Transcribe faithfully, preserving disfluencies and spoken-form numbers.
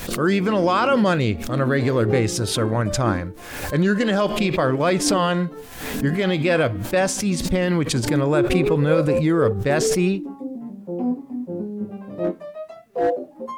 or even a lot of money on a regular basis or one time. And you're going to help keep our lights on. You're going to get a besties pin, which is going to let people know that you're a bestie.